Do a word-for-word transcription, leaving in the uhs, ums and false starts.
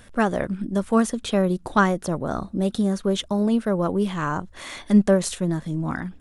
Brother, the force of charity quiets our will, making us wish only for what we have and thirst for nothing more.